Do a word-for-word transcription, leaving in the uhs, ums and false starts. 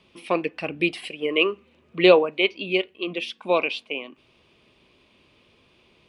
fan de karbidferiening bliuwe dit jier yn de skuorre stean.